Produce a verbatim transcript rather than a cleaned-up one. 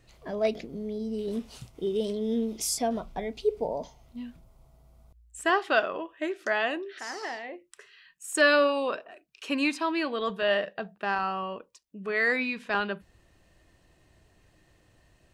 I like meeting, meeting some other people. Yeah. Sappho, hey friend. Hi. So, can you tell me a little bit about where you found a